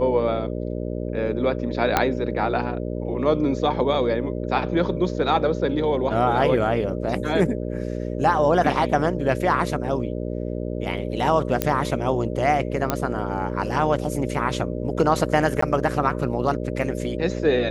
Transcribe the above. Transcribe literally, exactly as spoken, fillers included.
هو آآ دلوقتي مش عار عايز يرجع لها ونقعد ننصحه بقى ويعني م ساعات بياخد نُص القعدة مثلًا ليه هو لوحده آه، اللي هو أيوه، أيوه فاهم لأ وأقول لك على حاجة كمان بيبقى فيها عَشَم أوي، يعني القهوة بتبقى فيها عَشَم أوي وأنت قاعد كده مثلًا على القهوة تحس إن في عَشَم، ممكن أصلًا تلاقي ناس جنبك داخلة معاك في الموضوع اللي بتتكلم فيه. تحس